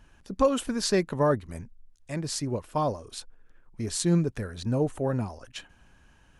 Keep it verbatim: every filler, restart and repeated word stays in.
Suppose, for the sake of argument, and to see what follows, we assume that there is no foreknowledge.